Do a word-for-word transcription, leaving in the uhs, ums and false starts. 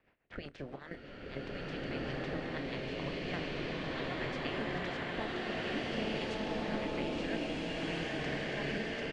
twenty-one and twenty twenty-two financial year. Let's take a look at the support for the U K export manufacturer.